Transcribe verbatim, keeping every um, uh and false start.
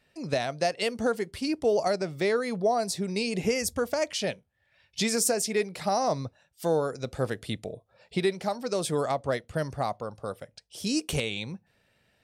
them that imperfect people are the very ones who need his perfection. Jesus says he didn't come for the perfect people. He didn't come for those who are upright, prim, proper, and perfect. He came